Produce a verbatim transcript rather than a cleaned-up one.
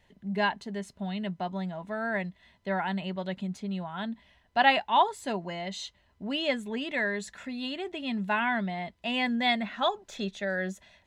got to this point of bubbling over and they're unable to continue on. But I also wish we as leaders created the environment and then helped teachers